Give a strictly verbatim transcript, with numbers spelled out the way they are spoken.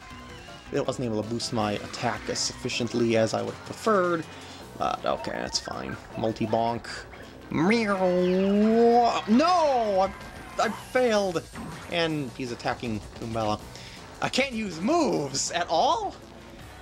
It wasn't able to boost my attack as sufficiently as I would have preferred, but okay, that's fine. Multi-bonk. No! I, I failed! And he's attacking Goombella. I can't use moves at all?